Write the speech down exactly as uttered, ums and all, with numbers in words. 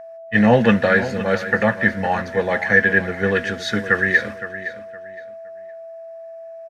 In olden days, the most productive mines were located in the village of Sukaria.